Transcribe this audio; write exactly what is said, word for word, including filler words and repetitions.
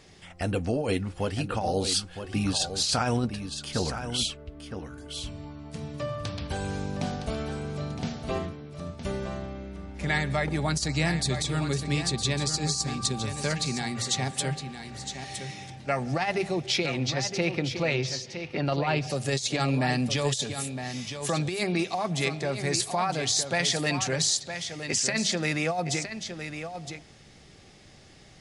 and avoid what he calls what he these calls silent these killers. Silent killers. Can I invite you once again to turn with me to Genesis and to the thirty-ninth chapter? A radical change has taken place in the life of this young man, Joseph. From being the object of his father's special interest, essentially the object